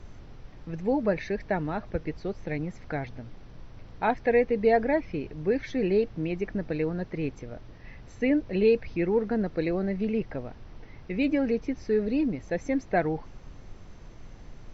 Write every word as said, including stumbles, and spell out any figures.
в двух больших томах по пятьсот страниц в каждом. Автор этой биографии – бывший лейб-медик Наполеона третьего, сын лейб-хирурга Наполеона Великого. Видел Летицию в Риме совсем старух,